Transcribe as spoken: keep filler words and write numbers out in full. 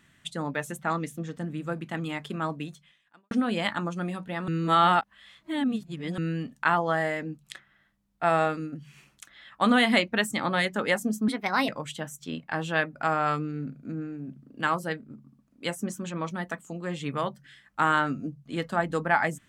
lebo ja si stále myslím, že ten vývoj by tam nejaký mal byť. A možno je, a možno mi ho priamo my divím, ale um, ono je, hej, presne, ono je to, ja si myslím, že veľa je o šťastí a že um, naozaj, ja si myslím, že možno aj tak funguje život a je to aj dobrá aj